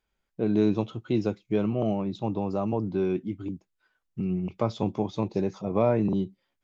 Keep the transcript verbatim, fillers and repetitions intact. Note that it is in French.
Les entreprises actuellement, ils sont dans un mode euh, hybride. Hmm, Pas cent pour cent télétravail, ni